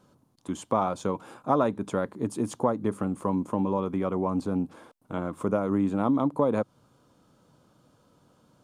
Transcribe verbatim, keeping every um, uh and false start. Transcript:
to Spa. So I like the track. It's it's quite different from from a lot of the other ones, and uh, for that reason, I'm I'm quite happy.